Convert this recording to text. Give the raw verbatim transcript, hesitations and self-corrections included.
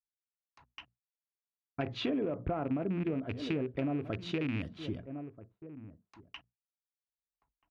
achiel ewi apar mar milion achiel en aluf achiel mia achiel.